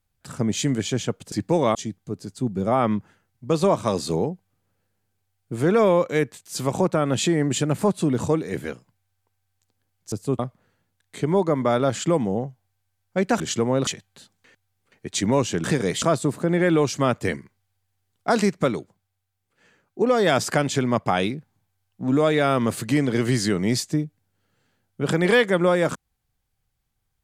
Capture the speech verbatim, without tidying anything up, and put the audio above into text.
חמישים ושש ציפורה שהתפוצצו ברעם בזו אחר זו, ולא את צווחות האנשים שנפוצו לכל עבר. פצצות, כמו גם בעלה שלמה, הייתה לשלמה אל חשת. את שמו של חירש חשוף כנראה לא שמעתם. אל תתפלו. הוא לא היה עסקן של מפאי, הוא לא היה מפגין רוויזיוניסטי, וכנראה גם לא היה